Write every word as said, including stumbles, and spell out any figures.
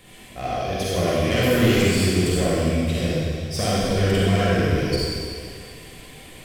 Uh, it's why you have free agency. It's why you can sign players no matter their ability.